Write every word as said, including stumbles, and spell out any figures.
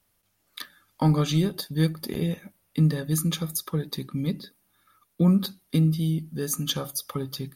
Engagiert wirkte er in der Wissenschaftspolitik mit und in die Wissenschaftspolitik.